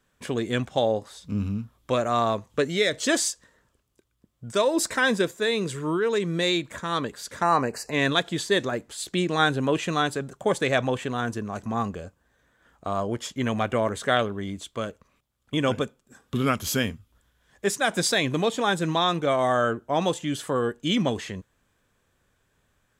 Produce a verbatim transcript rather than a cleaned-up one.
Actually, impulse. Mm-hmm. But uh, but yeah, just those kinds of things really made comics comics. And like you said, like speed lines and motion lines. Of course, they have motion lines in like manga, uh, which you know my daughter Skylar reads. But you know, right. but but they're not the same. It's not the same. The motion lines in manga are almost used for emotion.